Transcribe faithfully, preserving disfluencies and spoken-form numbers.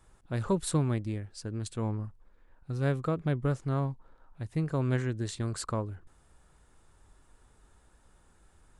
"I hope so, my dear," said Mister Omer. "As I have got my breath now, I think I'll measure this young scholar."